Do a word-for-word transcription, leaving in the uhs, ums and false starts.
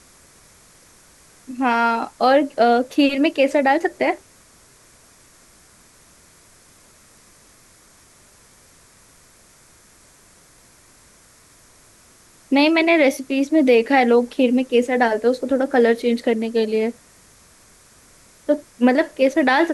हाँ, और अ, खीर में केसर डाल सकते हैं। नहीं, मैंने रेसिपीज में देखा है लोग खीर में केसर डालते हैं उसको थोड़ा कलर चेंज करने के लिए। तो मतलब केसर डाल